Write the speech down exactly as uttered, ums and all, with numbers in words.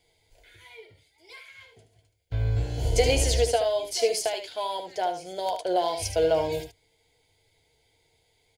Denise's resolve to stay calm does not last for long.